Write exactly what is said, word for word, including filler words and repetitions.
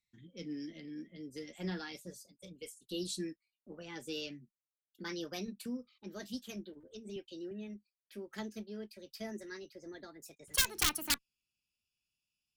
in, in, in the analysis and the investigation where the money went to and what we can do in the European Union to contribute to return the money to the Moldovan citizens.